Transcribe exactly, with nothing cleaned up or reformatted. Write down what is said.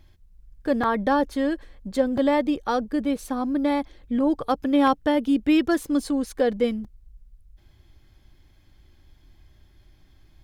Canada च जंगलै दी अग्ग दे सामनै लोक अपने आपै गी बेबस मसूस करदे न।